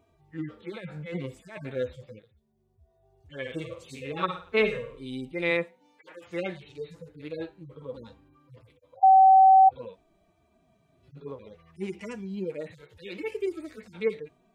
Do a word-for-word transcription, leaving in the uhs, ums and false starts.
quiere denunciar en redes sociales. Es decir, si le llamas Pedro y tienes catorce años y quieres hacer viral, no te lo ganas. No te lo ganas. Y cada niño, ¿verdad? Mira que tienes cosas también.